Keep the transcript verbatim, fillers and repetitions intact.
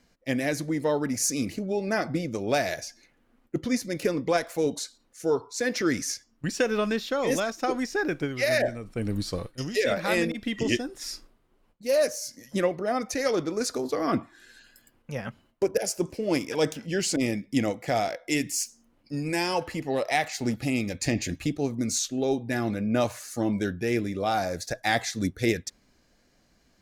And as we've already seen, he will not be the last. The police have been killing black folks for centuries. We said it on this show. It's, Last time we said it, that it was yeah. another thing that we saw. And we've yeah, seen how many people it, since? Yes. You know, Breonna Taylor, the list goes on. Yeah. But that's the point. Like you're saying, you know, Kai, it's now people are actually paying attention. People have been slowed down enough from their daily lives to actually pay attention.